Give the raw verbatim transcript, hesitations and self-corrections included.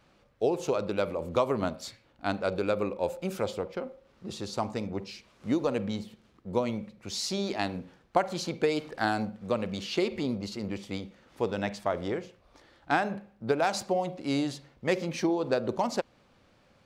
also at the level of government and at the level of infrastructure. This is something which you're going to be going to see and participate and going to be shaping this industry for the next five years. And the last point is making sure that the concept